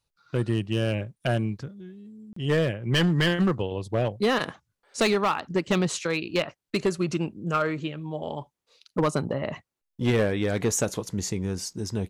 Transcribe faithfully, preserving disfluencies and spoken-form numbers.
They did, yeah. And, yeah, mem- memorable as well. Yeah. So you're right. The chemistry, yeah, because we didn't know him more, it wasn't there. Yeah, yeah. I guess that's what's missing. There's there's no